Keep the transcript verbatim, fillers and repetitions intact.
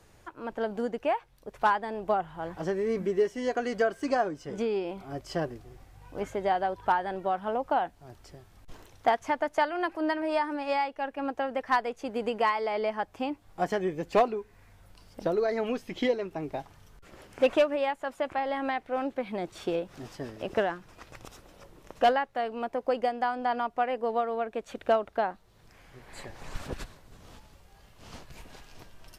मतलब दूध के उत्पादन बढ़ल। अच्छा दीदी विदेशी एकली जर्सी गाय होय छै जी। अच्छा दीदी वैसे ज्यादा उत्पादन बढ़ल ओकर। अच्छा तो अच्छा तो चलू ना कुंदन भैया हम एआई करके मतलब दिखा दै छी दीदी गाय ले ले हथिन। अच्छा दीदी चलू चलू आई हमहू सिखिए लेम तंका। देखियो भैया सबसे पहले हम एप्रोन पहने छिए। अच्छा एकरा गला तक मतलब कोई गंदा उंदा ना पड़े गोबर ओबर के छिटका उटका। अच्छा